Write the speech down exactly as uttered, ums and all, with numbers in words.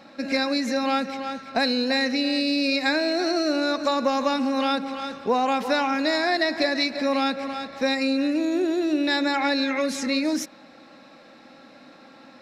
وزرك الذي أنقض ظهرك ورفعنا لك ذكرك فإن مع العسر يسرا